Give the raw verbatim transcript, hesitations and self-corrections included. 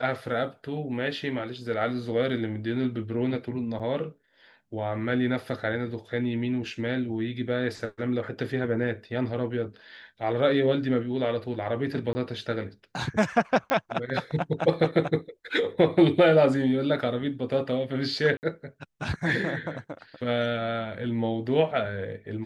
في رقبته وماشي معلش زي العيال الصغير اللي مدينه الببرونة طول النهار، وعمال ينفخ علينا دخان يمين وشمال. ويجي بقى يا سلام لو حتة فيها بنات، يا نهار أبيض. على رأي والدي ما بيقول على طول، عربية البطاطا اشتغلت. والله العظيم يقول لك عربية بطاطا واقفة في الشارع. فالموضوع